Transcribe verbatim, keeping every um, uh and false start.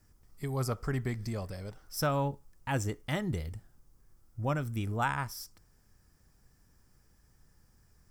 It was a pretty big deal, David. So as it ended, one of the last